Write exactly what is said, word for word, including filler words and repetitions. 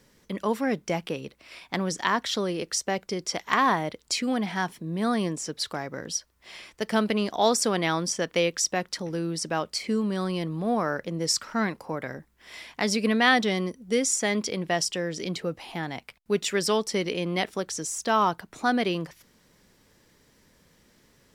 in over a decade and was actually expected to add two and a half million subscribers. The company also announced that they expect to lose about two million more in this current quarter. As you can imagine, this sent investors into a panic, which resulted in Netflix's stock plummeting